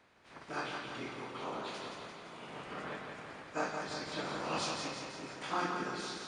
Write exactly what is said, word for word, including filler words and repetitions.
That people call it. That is generosity, kindness,